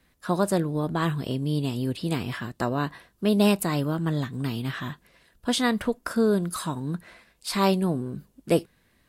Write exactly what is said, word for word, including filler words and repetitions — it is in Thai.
เขาก็จะรู้ว่าบ้านของเอมี่เนี่ยอยู่ที่ไหนค่ะแต่ว่าไม่แน่ใจว่ามันหลังไหนนะคะเพราะฉะนั้นทุกคืนของชายหนุ่มเด็ก